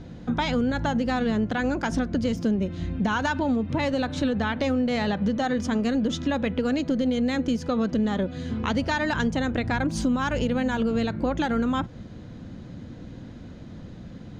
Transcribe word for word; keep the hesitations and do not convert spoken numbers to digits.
పై ఉన్నతాధికారుల యంత్రాంగం కసరత్తు చేస్తుంది. దాదాపు ముప్పై ఐదు లక్షలు దాటే ఉండే లబ్ధిదారుల సంఖ్యను దృష్టిలో పెట్టుకొని తుది నిర్ణయం తీసుకోబోతున్నారు. అధికారుల అంచనా ప్రకారం సుమారు ఇరవై నాలుగు వేల కోట్ల రుణమాఫీ